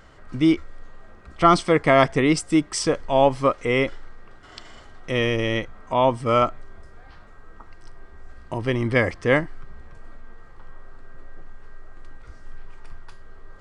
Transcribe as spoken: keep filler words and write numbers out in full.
the transfer characteristics of a uh, of uh, of an inverter